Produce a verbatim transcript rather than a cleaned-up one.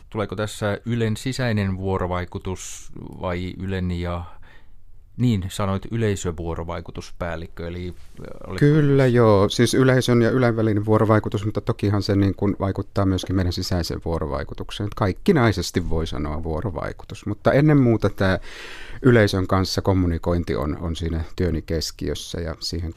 Tuleeko tässä Ylen sisäinen vuorovaikutus vai Ylen ja, niin sanoit, yleisövuorovaikutuspäällikkö? Eli oli... Kyllä joo, siis yleisön ja Ylen välinen vuorovaikutus, mutta tokihan se niin kuin vaikuttaa myöskin meidän sisäiseen vuorovaikutukseen. Kaikkinaisesti voi sanoa vuorovaikutus, mutta ennen muuta tämä yleisön kanssa kommunikointi on, on siinä työni keskiössä ja siihen